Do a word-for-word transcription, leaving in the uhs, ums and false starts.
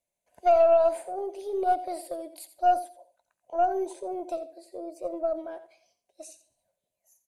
There are fourteen episodes plus one short episodes in the series.